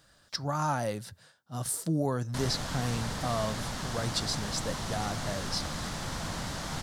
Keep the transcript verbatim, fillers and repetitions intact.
drive uh, for this kind of righteousness that God has